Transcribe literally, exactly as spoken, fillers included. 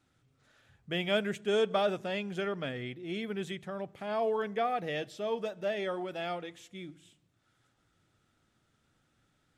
being understood by the things that are made, even His eternal power and Godhead, so that they are without excuse.